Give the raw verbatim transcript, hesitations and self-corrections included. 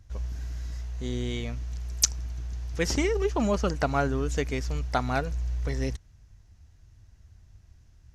Y pues sí, es muy famoso el tamal dulce, que es un tamal pues de